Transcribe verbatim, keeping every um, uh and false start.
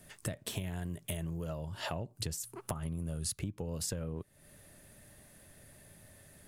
that can and will help, just finding those people. So